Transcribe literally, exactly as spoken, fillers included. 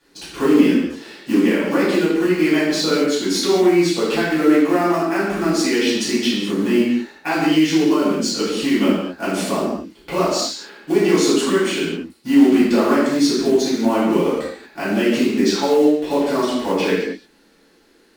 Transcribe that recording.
Premium. You'll get regular premium episodes with stories, vocabulary, grammar and pronunciation teaching from me and the usual moments of humour and fun. Plus, with your subscription, you will be directly supporting my work and making this whole podcast project